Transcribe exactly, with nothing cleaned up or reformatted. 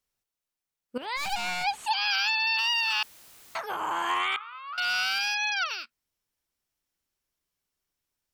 うるせー